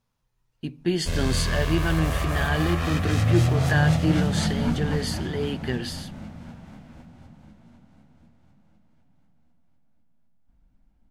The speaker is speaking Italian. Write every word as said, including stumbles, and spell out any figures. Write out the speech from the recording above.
I Pistons arrivano in finale contro i più quotati Los Angeles Lakers.